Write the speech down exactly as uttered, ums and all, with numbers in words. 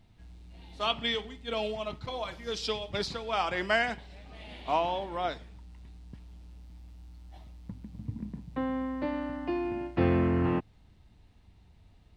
So I believe if we get on one accord, he'll show up and show out. Amen? Amen. All right.